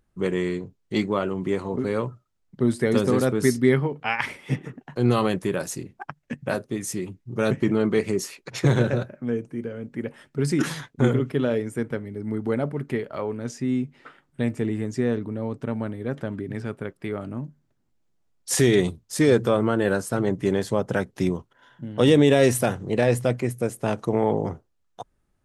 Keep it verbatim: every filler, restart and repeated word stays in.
veré igual un viejo U- feo. Pero usted ha visto a Entonces, Brad Pitt pues, viejo. Ah. no, mentira, sí. Brad Pitt, sí. Brad Pitt no envejece. Mentira, mentira. Pero sí, yo creo que la de Einstein también es muy buena porque aún así la inteligencia de alguna u otra manera también es atractiva, ¿no? Sí, sí, de todas maneras también tiene su atractivo. Oye, Ujú. mira esta, mira esta que esta está como